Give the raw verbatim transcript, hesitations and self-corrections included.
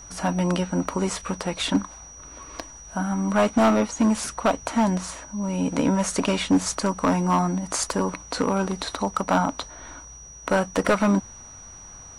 I've been given police protection. Um, right now everything is quite tense. We, the investigation is still going on. It's still too early to talk about. But the government